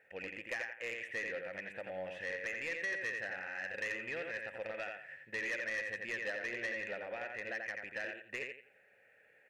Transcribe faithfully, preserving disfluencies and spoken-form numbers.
política exterior. También estamos eh, pendientes de esa reunión en esta jornada de viernes diez de abril en Islamabad, en la capital de